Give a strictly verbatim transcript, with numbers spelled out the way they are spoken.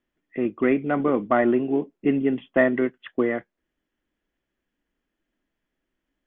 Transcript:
a great number of bilingual Indian Standard Square.